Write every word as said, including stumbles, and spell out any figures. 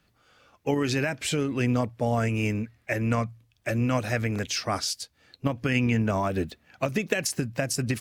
Or is it absolutely not buying in and not and not having the trust, not being united? I think that's the that's the difference.